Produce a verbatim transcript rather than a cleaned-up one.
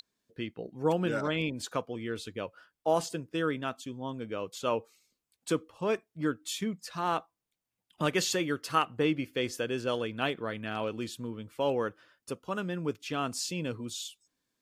people. Roman yeah. Reigns a couple years ago. Austin Theory not too long ago. So to put your two top, I guess say your top babyface that is L A Knight right now, at least moving forward, to put him in with John Cena, who's